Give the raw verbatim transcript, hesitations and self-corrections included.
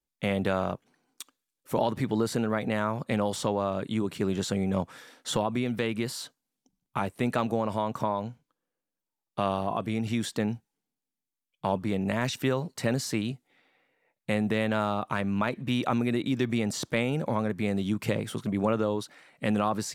And uh, for all the people listening right now, and also uh, you, Akili, just so you know. So I'll be in Vegas. I think I'm going to Hong Kong. Uh, I'll be in Houston. I'll be in Nashville, Tennessee. And then uh, I might be, I'm going to either be in Spain or I'm going to be in the U K. So it's going to be one of those. And then obviously